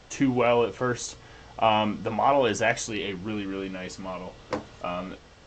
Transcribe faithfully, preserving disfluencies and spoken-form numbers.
too well at first. Um, the model is actually a really, really nice model. Um,